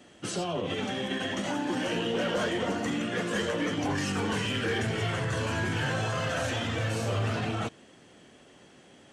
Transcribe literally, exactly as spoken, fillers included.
Sağ olun.